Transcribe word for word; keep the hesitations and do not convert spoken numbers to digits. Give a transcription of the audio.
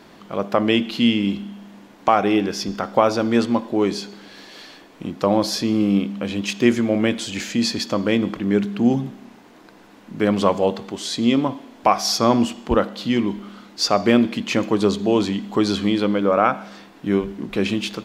ela está meio que parelha, assim, está quase a mesma coisa. Então, assim, a gente teve momentos difíceis também no primeiro turno, demos a volta por cima, passamos por aquilo sabendo que tinha coisas boas e coisas ruins a melhorar, e o, o que a gente